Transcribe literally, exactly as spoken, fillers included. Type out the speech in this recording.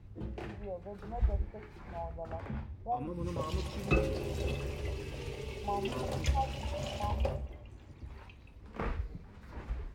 Gidiyor ve buna destek için oradalar. Ben ama bunu Mahmut kim? Mahmut. Mahmut.